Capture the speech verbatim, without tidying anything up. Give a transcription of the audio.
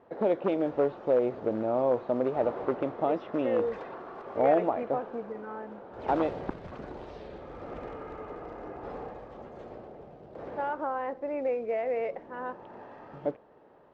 I could have came in first place, but no, somebody had to freaking punch me. Oh my god. I mean... Haha, Anthony didn't get it.